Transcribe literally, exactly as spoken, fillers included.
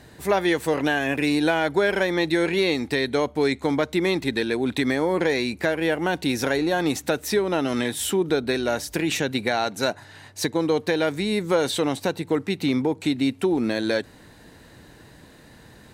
Flavio Fornari, la guerra in Medio Oriente. Dopo i combattimenti delle ultime ore, i carri armati israeliani stazionano nel sud della striscia di Gaza. Secondo Tel Aviv sono stati colpiti imbocchi di tunnel.